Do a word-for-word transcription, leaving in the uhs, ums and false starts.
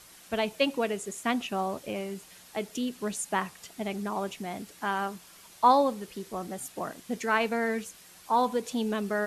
But I think what is essential is a deep respect and acknowledgement of all of the people in this sport, the drivers, all of the team members,